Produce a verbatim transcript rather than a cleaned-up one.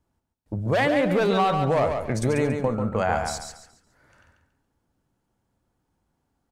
When it will not work, it's very important to ask.